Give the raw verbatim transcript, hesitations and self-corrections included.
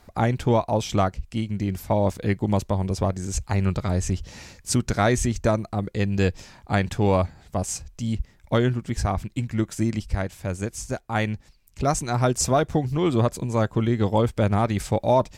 ein Torausschlag gegen den VfL Gummersbach und das war dieses einunddreißig zu dreißig dann am Ende ein Tor, was die Eulen Ludwigshafen in Glückseligkeit versetzte. Ein Klassenerhalt zwei punkt null, so hat es unser Kollege Rolf Bernardi vor Ort